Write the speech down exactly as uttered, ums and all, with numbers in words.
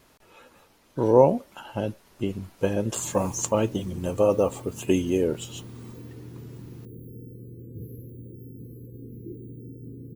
Rowe had been banned from fighting in Nevada for three years.